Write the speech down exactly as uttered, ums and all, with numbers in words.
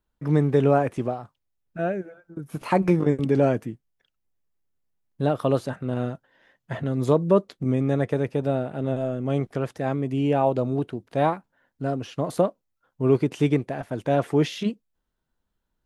من دلوقتي بقى. آه، تتحجج من دلوقتي. لا خلاص، احنا احنا نظبط، بما ان انا كده كده انا ماينكرافت يا عم دي اقعد اموت وبتاع. لا مش ناقصه. وروكيت ليج انت قفلتها في وشي.